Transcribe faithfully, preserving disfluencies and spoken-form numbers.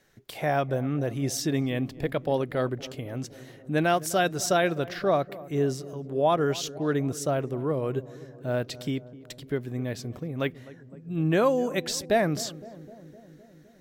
cabin that he's sitting in to pick up all the garbage cans. And then outside the side of the truck is water squirting the side of the road uh, to keep to keep everything nice and clean. Like, no expense